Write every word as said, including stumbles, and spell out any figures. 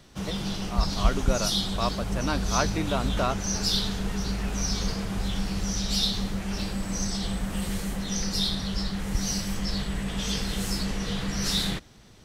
ಆ ಹಾಡುಗಾರ ಪಾಪ ಚೆನ್ನಾಗಿ ಹಾಡ್ಲಿಲ್ಲ ಅಂತ